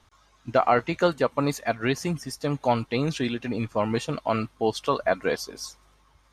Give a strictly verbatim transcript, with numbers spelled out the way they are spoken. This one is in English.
The article Japanese addressing system contains related information on postal addresses.